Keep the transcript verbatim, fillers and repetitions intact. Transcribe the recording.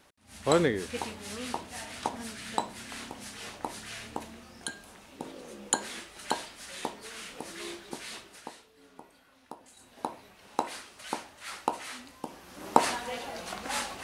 হয় নেকি